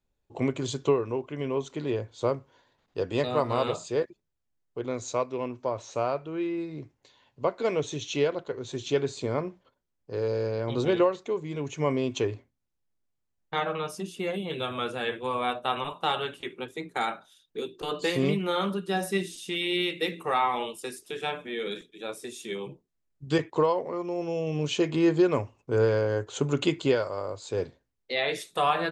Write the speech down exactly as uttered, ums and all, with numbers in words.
como que ele se tornou o criminoso que ele é, sabe? E é bem aclamada a Aham. série. Foi lançado ano passado e bacana, eu assisti ela, cara, eu assisti ela esse ano. É uma das Uhum. melhores que eu vi, né, ultimamente aí. Cara, eu não assisti ainda, mas aí vou estar anotado aqui pra ficar. Eu tô Sim. terminando de assistir The Crown. Não sei se tu já viu, já assistiu. The Crown eu não, não, não cheguei a ver, não. É, sobre o que que é a série? É a história